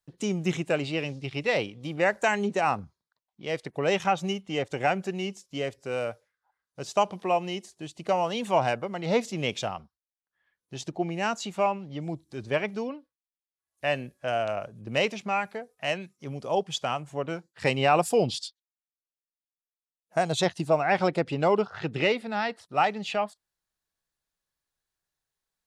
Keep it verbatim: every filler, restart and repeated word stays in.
Het team digitalisering DigiD, die werkt daar niet aan. Die heeft de collega's niet, die heeft de ruimte niet, die heeft uh, het stappenplan niet. Dus die kan wel een inval hebben, maar die heeft hier niks aan. Dus de combinatie van je moet het werk doen en uh, de meters maken en je moet openstaan voor de geniale vondst. En dan zegt hij van eigenlijk heb je nodig gedrevenheid, Leidenschaft.